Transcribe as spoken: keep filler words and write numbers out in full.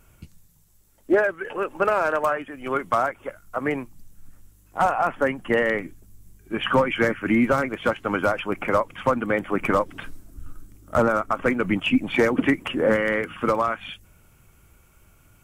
Yeah, but when I analyse it and you look back, I mean, I, I think uh, the Scottish referees, I think the system is actually corrupt, fundamentally corrupt. And I, I think they've been cheating Celtic uh, for the last